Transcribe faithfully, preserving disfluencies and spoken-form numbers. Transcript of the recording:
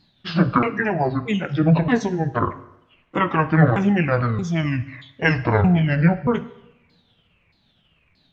Creo que lo más similar, yo nunca me subí a un tren, pero creo que lo más similar es el, el tren Milenio.